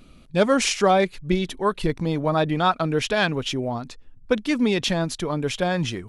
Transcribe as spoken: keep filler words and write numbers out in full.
Never strike, beat, or kick me when I do not understand what you want, but give me a chance to understand you.